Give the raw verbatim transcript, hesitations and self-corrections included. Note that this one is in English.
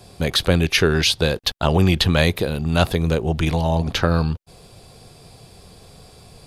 expenditures that uh, we need to make, uh, nothing that will be long-term.